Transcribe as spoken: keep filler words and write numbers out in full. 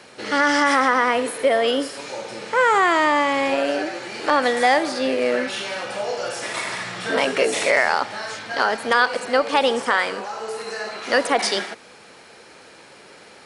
Hi, silly. Hi. Mama loves you. My good girl. No, it's not. It's no petting time. No touchy.